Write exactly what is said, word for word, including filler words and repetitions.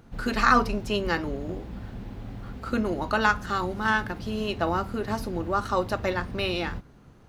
คือถ้าเอาจริงๆอะหนูคือหนูก็รักเขามากค่ะพี่แต่ว่าคือถ้าสมมุติว่าเขาจะไปรักเมย์อะ